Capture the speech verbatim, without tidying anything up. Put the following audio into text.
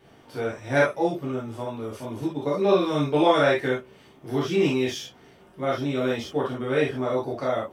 Het heropenen van de, van de voetbalclub, omdat het een belangrijke voorziening is waar ze niet alleen sport en bewegen, maar ook elkaar